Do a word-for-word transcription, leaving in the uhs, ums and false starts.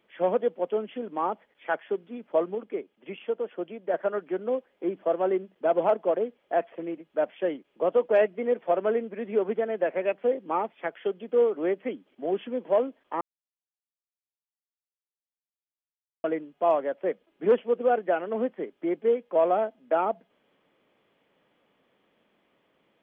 সহজে পচনশীল মাছ, শাকসবজি, ফলমূলকে দৃশ্যত সজীব দেখানোর জন্য এই ফরমালিন ব্যবহার করে এক শ্রেণীর ব্যবসায়ী। গত কয়েকদিনের ফরমালিন বিরোধী অভিযানে দেখা গেছে মাছ, শাকসবজি তো রয়েছেই, মৌসুমী ফল ফরমালিন পাওয়া গেছে। বৃহস্পতিবার জানানো হয়েছে পেঁপে, কলা, ডাব